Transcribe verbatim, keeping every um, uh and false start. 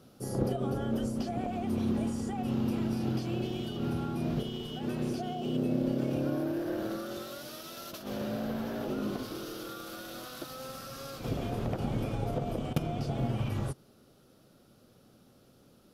Don't understand, they say it's me, but I say